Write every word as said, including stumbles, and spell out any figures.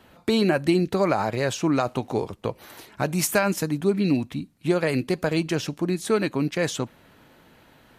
appena dentro l'area sul lato corto. A distanza di due minuti Llorente pareggia su punizione concesso